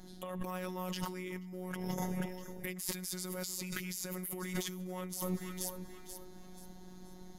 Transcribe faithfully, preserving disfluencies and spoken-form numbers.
are biologically immortal. Instances of S C P seven forty-two one